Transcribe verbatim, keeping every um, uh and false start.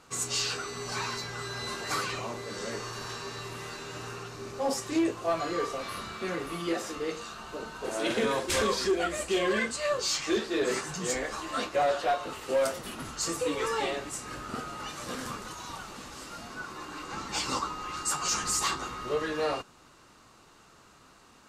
Oh, Steve! Oh no, you're something. They were V yesterday. Oh, Steve. This shit ain't scary. This shit is scary. God chapter four. Shitting his hands. Hey, look! Someone's trying to stop him. Over now.